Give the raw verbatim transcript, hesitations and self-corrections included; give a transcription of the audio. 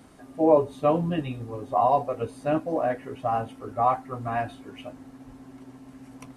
foiled so many was all but a simple exercise for Doctor Masterson.